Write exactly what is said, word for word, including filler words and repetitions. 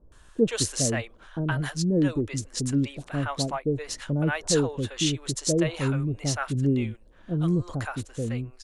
just the same, and has no business to leave the house like this when I told her she was to stay home this afternoon and look after things.